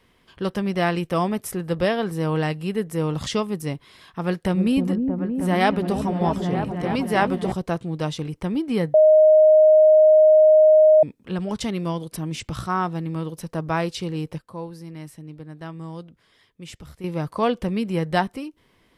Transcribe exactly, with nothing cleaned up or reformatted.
לא תמיד היה לי את האומץ לדבר על זה, או להגיד את זה, או לחשוב את זה. אבל תמיד זה היה בתוך המוח שלי. תמיד זה היה בתוך התת מודע שלי. תמיד יד... למרות שאני מאוד רוצה משפחה, ואני מאוד רוצה את הבית שלי, את הקוזינס, אני בן אדם מאוד משפחתי והכל, תמיד ידעתי